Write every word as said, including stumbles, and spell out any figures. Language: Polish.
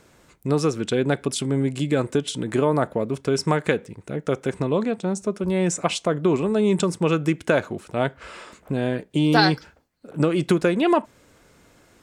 no zazwyczaj jednak potrzebujemy gigantyczny gro nakładów, to jest marketing, tak? Ta technologia często to nie jest aż tak dużo, no nie licząc może deep techów, tak? I, tak. No i tutaj nie ma